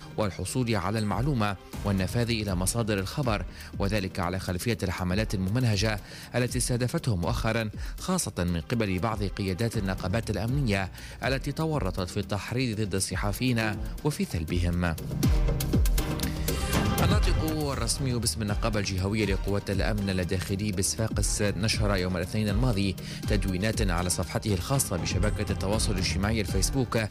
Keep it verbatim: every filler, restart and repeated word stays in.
والحصول على المعلومة والنفاذ إلى مصادر الخبر، وذلك على خلفية الحملات الممنهجة التي استهدفته مؤخرا خاصة من قبل بعض قيادات النقابات الأمنية التي تورطت في التحريض ضد الصحفيين وفي ثلبهم. الناطق الرسمي باسم النقابة الجهوية لقوات الأمن الداخلي بصفاقس نشر يوم الاثنين الماضي تدوينات على صفحته الخاصة بشبكة التواصل الاجتماعي الفيسبوك